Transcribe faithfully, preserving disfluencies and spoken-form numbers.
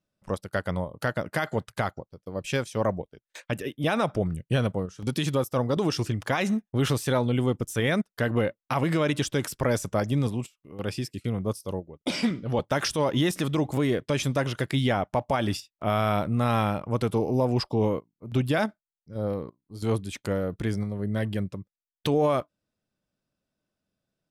просто как оно, как, как вот, как вот это вообще все работает. Хотя я напомню, я напомню, что в две тысячи двадцать втором году вышел фильм «Казнь», вышел сериал «Нулевой пациент», как бы, а вы говорите, что «Экспресс» — это один из лучших российских фильмов двадцать второго года. Вот, так что, если вдруг вы, точно так же, как и я, попались э, на вот эту ловушку Дудя, э, звездочка, признанного иноагентом, то